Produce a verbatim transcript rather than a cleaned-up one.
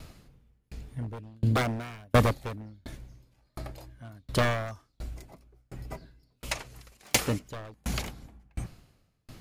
เป็นด้านหน้าก็จะเป็นจอเป็นจอ